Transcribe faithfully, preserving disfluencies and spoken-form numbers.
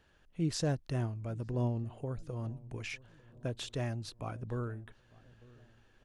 He sat down by the blown hawthorn bush that stands by the burg.